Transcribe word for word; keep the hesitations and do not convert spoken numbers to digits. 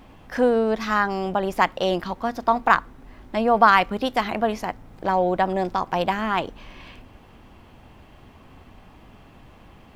คือทางบริษัทเองเขาก็จะต้องปรับนโยบายเพื่อที่จะให้บริษัทเราดำเนินต่อไปได้